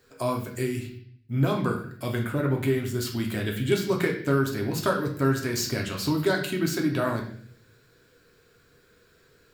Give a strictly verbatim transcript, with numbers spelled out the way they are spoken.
of a number of incredible games this weekend. If you just look at Thursday, we'll start with Thursday's schedule. So we've got Cuba City Darling